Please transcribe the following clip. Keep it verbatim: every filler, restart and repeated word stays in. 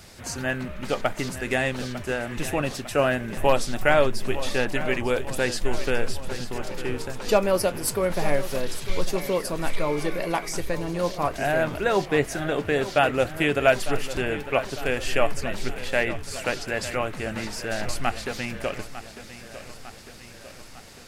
And then we got back into the game and um, just wanted to try and quieten the crowds, which uh, didn't really work because they scored first. Looking forward to Tuesday. John Mills up to scoring for Hereford. What's your thoughts on that goal? Was it a bit of lax defending on your part? Um, a little bit and a little bit of bad luck. A few of the lads rushed to block the first shot and it's ricocheted straight to their striker and he's uh, smashed it. I mean, he got the